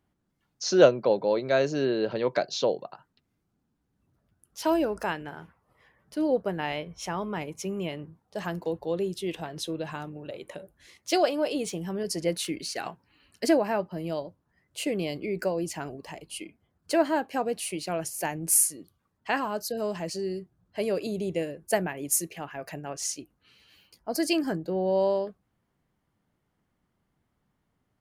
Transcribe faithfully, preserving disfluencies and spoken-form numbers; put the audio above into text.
吃人狗狗应该是很有感受吧？超有感啊！就是我本来想要买今年就韩国国立剧团出的《哈姆雷特》，结果因为疫情他们就直接取消，而且我还有朋友去年预购一场舞台剧，结果他的票被取消了三次，还好他最后还是很有毅力的再买了一次票，还有看到戏。然后最近很多